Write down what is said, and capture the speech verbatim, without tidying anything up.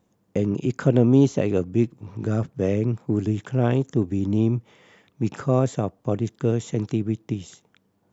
an economist at a big Gulf bank who declined to be named because of political sensitivities